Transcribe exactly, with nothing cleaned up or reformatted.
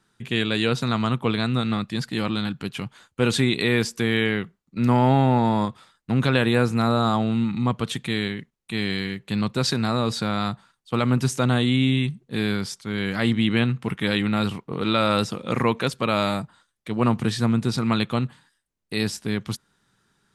que la llevas en la mano colgando, no, tienes que llevarla en el pecho. Pero sí, este, no, nunca le harías nada a un mapache que, que, que no te hace nada, o sea, solamente están ahí, este, ahí viven, porque hay unas, ro- las rocas para, que bueno, precisamente es el malecón, este, pues